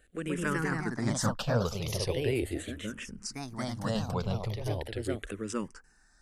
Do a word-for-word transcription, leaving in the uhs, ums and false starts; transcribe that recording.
When he, when he found, found out that they had so carelessly disobeyed his instructions, they were then compelled to reap the result.